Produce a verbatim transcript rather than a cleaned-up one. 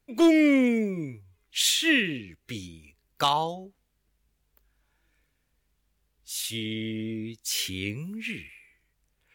公事比高，须晴日